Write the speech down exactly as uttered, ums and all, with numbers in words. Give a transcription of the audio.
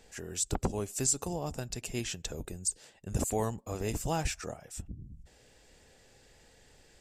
Managers deploy physical authentication tokens in the form of a flash drive.